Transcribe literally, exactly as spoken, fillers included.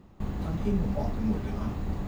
ตอนที่หนูบอกกันหมดเลยว่า